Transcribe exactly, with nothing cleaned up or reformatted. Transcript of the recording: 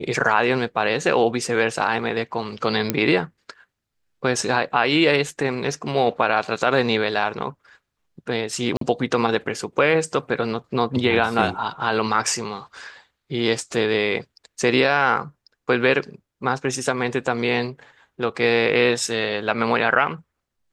y Radeon me parece, o viceversa, A M D con, con Nvidia. Pues a- ahí este, es como para tratar de nivelar, ¿no? Eh, sí, un poquito más de presupuesto, pero no, no Ya, llegando a, sí. a- a lo máximo. Y este de, sería pues ver más precisamente también lo que es eh, la memoria RAM.